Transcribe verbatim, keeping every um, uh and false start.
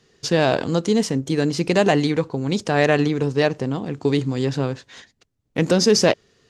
O sea, no tiene sentido, ni siquiera eran libros comunistas, eran libros de arte, ¿no? El cubismo, ya sabes. Entonces,